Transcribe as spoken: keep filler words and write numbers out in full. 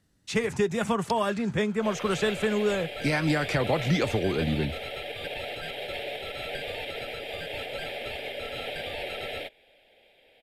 Chef, det er derfor, du får alle dine penge. Det må du sgu da selv finde ud af. Jamen, jeg kan jo godt lide at få råd alligevel.